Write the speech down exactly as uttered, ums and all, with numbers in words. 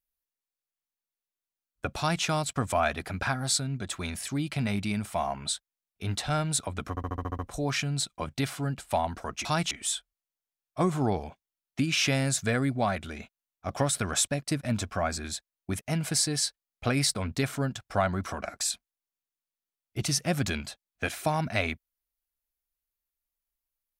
The pie charts provide a comparison between three Canadian farms in terms of the proportions of different farm produce. Overall, these shares vary widely across the respective enterprises, with emphasis placed on different primary products. It is evident that Farm A